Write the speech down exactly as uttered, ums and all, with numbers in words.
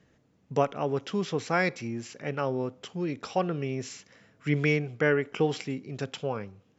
but our two societies and our two economies remain very closely intertwined.